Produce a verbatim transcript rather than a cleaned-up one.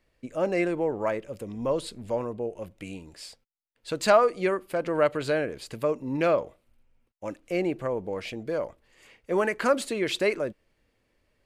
the unalienable right of the most vulnerable of beings. So tell your federal representatives to vote no on any pro-abortion bill. And when it comes to your state legislation,